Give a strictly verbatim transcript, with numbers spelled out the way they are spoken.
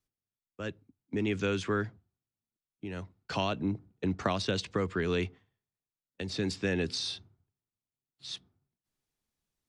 but many of those were, you know, caught and, and processed appropriately. And since then, it's, it's